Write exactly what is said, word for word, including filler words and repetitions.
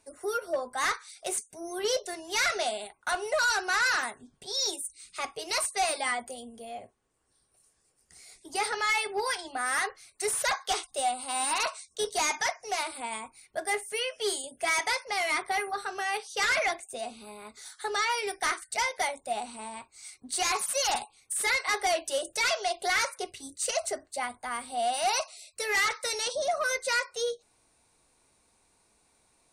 ज़ुहूर होगा इस पूरी दुनिया में अमन और अमान, पीस, हैप्पीनेस फैला देंगे। यह हमारे वो इमाम जो सब कहते हैं कि ग़ैबत में है, मगर फिर भी ग़ैबत में रहकर वो हमारा ख्याल रखते हैं, हमारा लुक आफ्टर करते हैं। जैसे सन अगर डे टाइम में क्लास के पीछे छुप जाता है तो रात तो नहीं हो जाती,